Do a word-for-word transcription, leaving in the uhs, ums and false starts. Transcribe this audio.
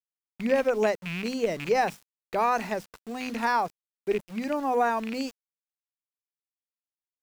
You haven't let me in. Yes, God has cleaned house, but if you don't allow me